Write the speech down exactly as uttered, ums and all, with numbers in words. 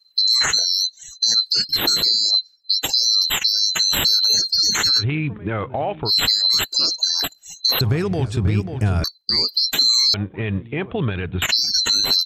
He uh, offered available to be uh, and, and implemented the